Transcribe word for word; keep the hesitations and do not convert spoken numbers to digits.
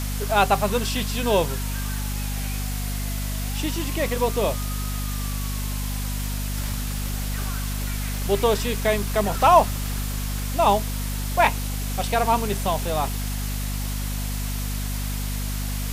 Ah, tá fazendo cheat de novo. Cheat de quê que ele botou? Botou cheat ficar, ficar mortal? Não. Ué, acho que era mais munição, sei lá.